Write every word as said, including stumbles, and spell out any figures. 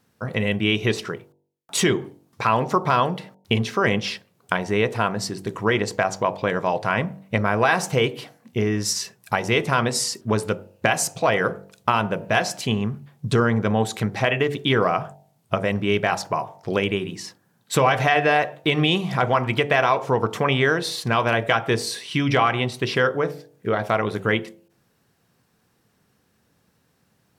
in N B A history. Two, pound for pound, inch for inch, Isaiah Thomas is the greatest basketball player of all time. And my last take is Isaiah Thomas was the best player on the best team during the most competitive era of N B A basketball, the late eighties. So I've had that in me. I've wanted to get that out for over twenty years. Now that I've got this huge audience to share it with, I thought it was a great